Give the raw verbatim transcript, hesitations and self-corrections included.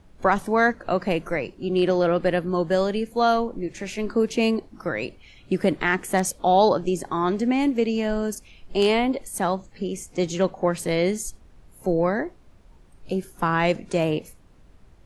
Breath work, okay, great. You need a little bit of mobility flow, nutrition coaching, great. You can access all of these on-demand videos and self-paced digital courses for a five-day